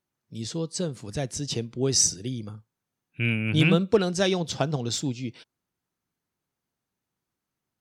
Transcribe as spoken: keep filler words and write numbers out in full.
你说政府在之前不会使力吗？嗯，你们不能再用传统的数据。